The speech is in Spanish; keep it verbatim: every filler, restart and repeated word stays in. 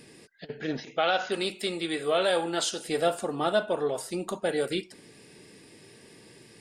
El principal accionista individual es una sociedad formada por los cinco periodistas.